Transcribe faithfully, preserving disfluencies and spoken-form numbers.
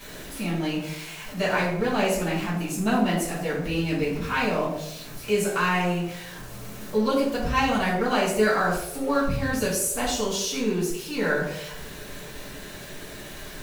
family that I realize when I have these moments of there being a big pile is I look at the pile and I realize there are four pairs of special shoes here